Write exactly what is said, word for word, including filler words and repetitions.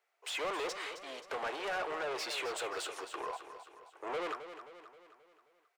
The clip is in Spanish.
opciones y tomaría una decisión sobre su futuro. Uno de los